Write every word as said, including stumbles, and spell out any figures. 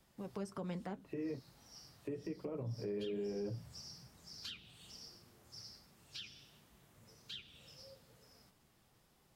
¿Me puedes comentar? Sí, sí, sí, claro. Eh...